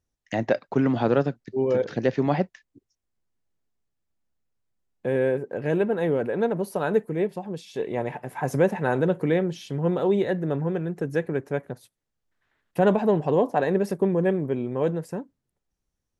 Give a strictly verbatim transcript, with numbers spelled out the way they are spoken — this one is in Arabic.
يعني انت كل محاضراتك بت... بتخليها في يوم واحد؟ وغالبا ايوه، لان انا بص انا عندي الكليه بصراحه مش يعني في حاسبات احنا عندنا الكليه مش مهم قوي قد ما مهم ان انت تذاكر التراك نفسه. فانا بحضر المحاضرات على اني بس اكون ملم بالمواد نفسها.